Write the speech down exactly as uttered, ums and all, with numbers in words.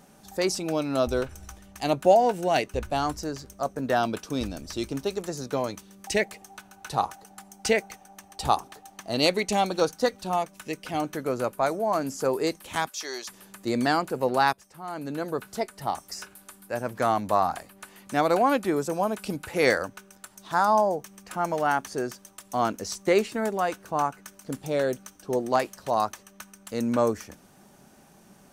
facing one another, and a ball of light that bounces up and down between them. So you can think of this as going tick-tock, tick-tock. And every time it goes tick-tock, the counter goes up by one, so it captures the amount of elapsed time, the number of tick-tocks that have gone by. Now what I want to do is I want to compare how time elapses on a stationary light clock compared to a light clock in motion.